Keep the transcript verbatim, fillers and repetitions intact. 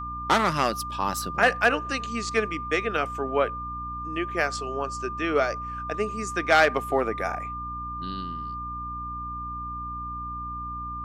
I don't know how it's possible. I, I don't think he's going to be big enough for what Newcastle wants to do. I, I think he's the guy before the guy. Mm.